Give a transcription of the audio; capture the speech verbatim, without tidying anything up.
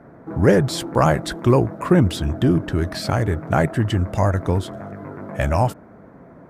Red sprites glow crimson due to excited nitrogen particles and often